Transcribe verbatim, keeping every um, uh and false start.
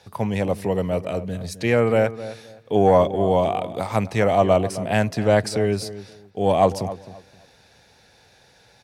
kommer hela frågan med att administrera det och, och hantera alla liksom anti-vaxxers och allt som...